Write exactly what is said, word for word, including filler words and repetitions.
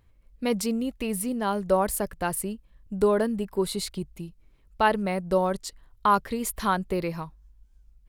ਮੈਂ ਜਿੰਨੀ ਤੇਜ਼ੀ ਨਾਲ ਦੌੜ ਸਕਦਾ ਸੀ, ਦੌੜਨ ਦੀ ਕੋਸ਼ਿਸ਼ ਕੀਤੀ ਪਰ ਮੈਂ ਦੌੜ 'ਚ ਆਖਰੀ ਸਥਾਨ 'ਤੇ ਰਿਹਾ।